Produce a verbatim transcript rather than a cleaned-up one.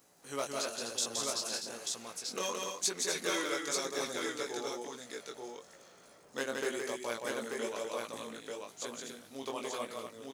hyvät asiat tuossa matsissa? No se mikä ehkä yllättävää kuitenkin, että kun meidän pelitapa ja meidän pelitapa on pelaa, muutaman lisäänkaan.